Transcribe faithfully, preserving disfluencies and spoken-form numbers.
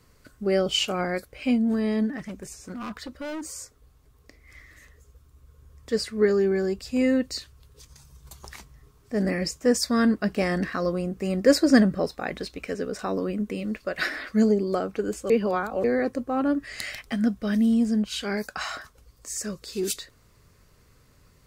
whale shark, penguin. I think this is an octopus. Just really, really cute. Then there's this one, again, Halloween themed. This was an impulse buy just because it was Halloween themed, but I really loved this little flower here at the bottom. And the bunnies and shark, oh, so cute.